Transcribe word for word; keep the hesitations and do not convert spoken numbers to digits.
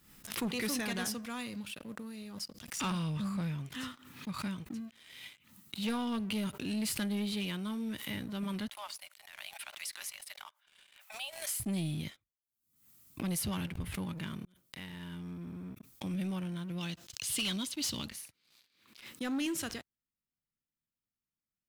Fokus det funkade så bra i morse och då är jag så tacksam. Ja, ah, vad skönt. Mm. Vad skönt. Mm. Jag lyssnade ju igenom de andra två avsnitten nu inför att vi skulle ses idag. Minns ni vad ni svarade på frågan eh, om hur morgonen hade varit senast vi sågs? Jag minns att jag